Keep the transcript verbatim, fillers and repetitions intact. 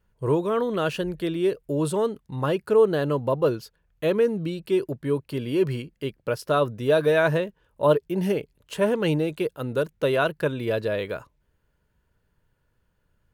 रोगाणुनाशन के लिए ozone micro नैनोबबल्स एमएनबी के उपयोग के लिए भी एक प्रस्ताव दिया गया है और इन्हें छः महीने के अंदर तैयार कर लिया जाएगा।